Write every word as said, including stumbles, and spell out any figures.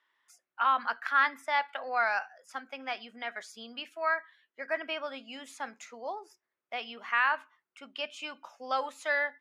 um, a concept or a, something that you've never seen before, you're going to be able to use some tools that you have to get you closer